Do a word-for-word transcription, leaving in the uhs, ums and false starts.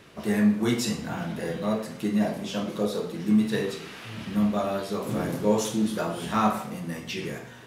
them waiting and uh, not gaining admission because of the limited numbers of uh, law schools that we have in Nigeria.